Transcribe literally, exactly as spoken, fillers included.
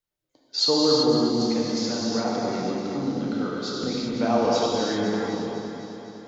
Solar balloons can descend rapidly when cooling occurs, making ballast very important.